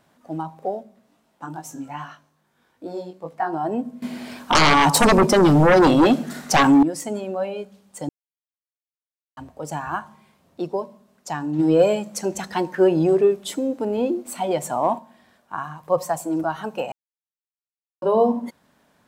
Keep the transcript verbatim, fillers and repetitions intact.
고맙고 반갑습니다. 이 법당은 아, 초기불전 연구원이 장류 스님의 전을 담고자 이곳 장류에 정착한 그 이유를 충분히 살려서 아, 법사 스님과 함께 또